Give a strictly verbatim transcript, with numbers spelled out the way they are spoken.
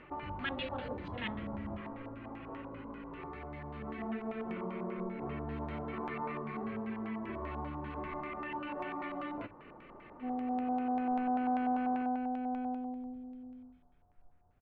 มันมีคนอื่นใช่ไหม